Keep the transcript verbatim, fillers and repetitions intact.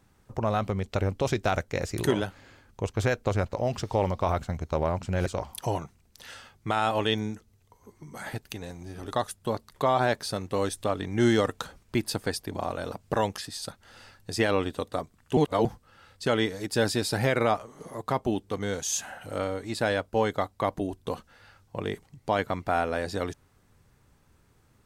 Punalämpömittari on tosi tärkeä silloin. Kyllä. Koska se, että tosiaan, että onko se kolme kahdeksankymmentä vai onko se neljä? On. Mä olin, hetkinen, se oli kaksituhattakahdeksantoista, oli New York pizzafestivaaleilla Bronxissa. Ja siellä oli tota, tuukau. Siellä oli itse asiassa herra Caputo myös, ö, isä ja poika Caputo oli paikan päällä ja siellä oli